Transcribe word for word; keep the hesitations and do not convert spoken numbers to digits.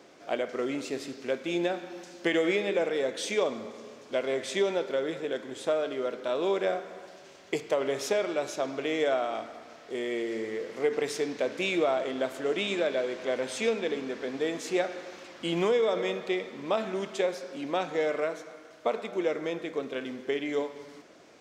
a la provincia cisplatina, pero viene la reacción, la reacción a través de la Cruzada Libertadora, establecer la asamblea eh, representativa en la Florida, la declaración de la independencia y nuevamente más luchas y más guerras, particularmente contra el imperio